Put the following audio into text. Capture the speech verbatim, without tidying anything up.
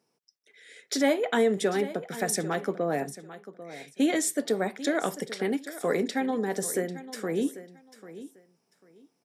Today, I am joined Today, by Professor Michael Boehm. He is the director of the Clinic for Internal Medicine three